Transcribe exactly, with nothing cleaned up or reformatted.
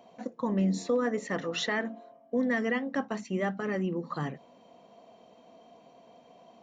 comenzó a desarrollar una gran capacidad para dibujar.